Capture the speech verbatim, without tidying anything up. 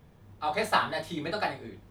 เอาแค่สามนาทีไม่ต้องการอย่างอื่น